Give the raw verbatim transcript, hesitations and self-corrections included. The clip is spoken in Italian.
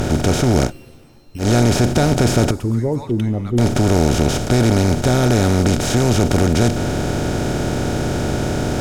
tutta sua. Negli anni settanta è stato coinvolto in un avventuroso, sperimentale e ambizioso progetto